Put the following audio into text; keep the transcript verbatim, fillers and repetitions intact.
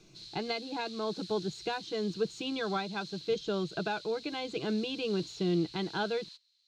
and that he had multiple discussions with senior White House officials about organizing a meeting with Sun and others